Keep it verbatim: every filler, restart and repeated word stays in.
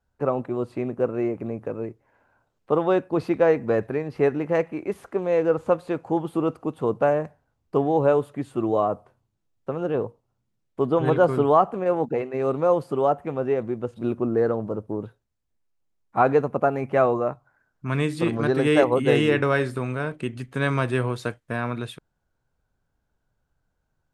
रहा हूँ कि वो सीन कर रही है कि नहीं कर रही। पर वो एक खुशी का एक बेहतरीन शेर लिखा है कि इश्क में अगर सबसे खूबसूरत कुछ होता है तो वो है उसकी शुरुआत। समझ रहे हो? तो जो मजा बिल्कुल। शुरुआत में है वो कहीं नहीं, और मैं उस शुरुआत के मजे अभी बस बिल्कुल ले रहा हूँ भरपूर। आगे तो पता नहीं क्या होगा, मनीष पर जी, मैं मुझे तो लगता है हो यही यही जाएगी। एडवाइस दूंगा कि जितने मजे हो सकते हैं मतलब